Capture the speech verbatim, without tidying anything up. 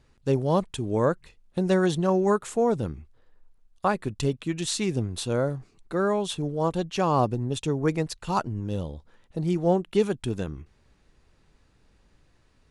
They want to work, and there is no work for them. I could take you to see them, sir. Girls who want a job in Mister Wiggin's cotton mill, and he won't give it to them.